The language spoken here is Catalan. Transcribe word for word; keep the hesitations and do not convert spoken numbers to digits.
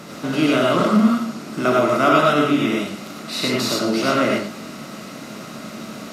Aquí la norma la guardava en el viver, sense gosar bé.